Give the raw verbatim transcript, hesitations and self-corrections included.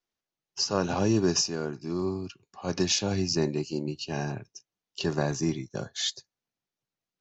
سالهای بسیار دور پادشاهی زندگی میکرد که وزیری داشت.